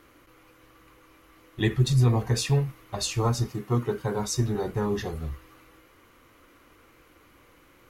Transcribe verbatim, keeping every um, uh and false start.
Les petites embarcations assurent à cette époque la traversée de la Daugava.